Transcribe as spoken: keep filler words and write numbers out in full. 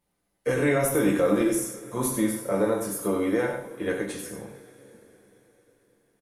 Herri gaztedik aldiz, guztiz alderantzizko bidea irakatsi zigun.